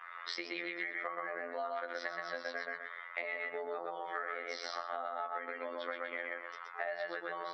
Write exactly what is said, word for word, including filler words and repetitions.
See the programming block for the sound sensor, and we'll go over its uh, operating modes right here. As with most